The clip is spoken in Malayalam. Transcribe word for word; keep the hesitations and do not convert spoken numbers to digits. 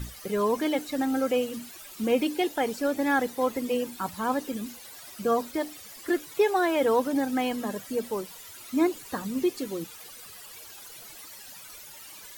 രോഗലക്ഷണങ്ങളുടെയും മെഡിക്കൽ പരിശോധനാ റിപ്പോർട്ടിന്റെയും അഭാവത്തിലും ഡോക്ടർ കൃത്യമായ രോഗനിർണയം നടത്തിയപ്പോൾ ഞാൻ സ്തംഭിച്ചുപോയി.